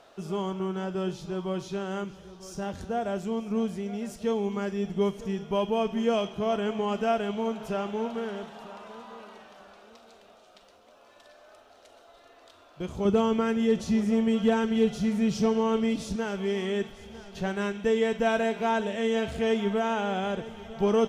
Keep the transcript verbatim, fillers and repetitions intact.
زانو نداشته باشم سخت‌تر از اون روزی نیست که اومدید گفتید بابا بیا کار مادرمون تمومه. به خدا من یه چیزی میگم یه چیزی شما میشنوید. کننده در قلعه خیبر برو